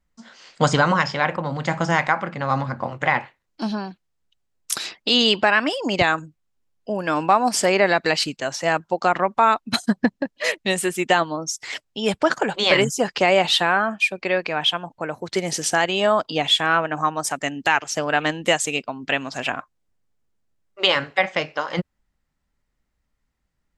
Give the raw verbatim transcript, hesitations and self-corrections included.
O si vamos a llevar como muchas cosas de acá porque no vamos a comprar. Ujú. Y para mí, mira, uno, vamos a ir a la playita, o sea, poca ropa necesitamos. Y después con los Bien, precios que hay allá, yo creo que vayamos con lo justo y necesario y allá nos vamos a tentar seguramente, así que compremos allá. bien, perfecto.